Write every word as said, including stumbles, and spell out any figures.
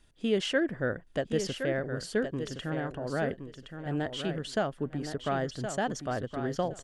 He assured her that this affair was certain to turn out all right, and that she herself would be surprised and satisfied at the result.